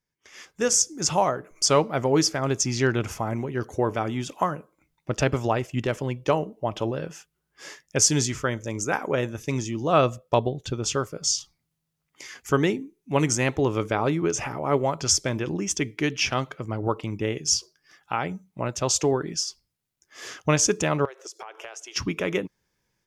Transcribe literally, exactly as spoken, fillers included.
This is hard, so I've always found it's easier to define what your core values aren't, what type of life you definitely don't want to live. As soon as you frame things that way, the things you love bubble to the surface. For me, one example of a value is how I want to spend at least a good chunk of my working days. I want to tell stories. When I sit down to write this podcast each week, I get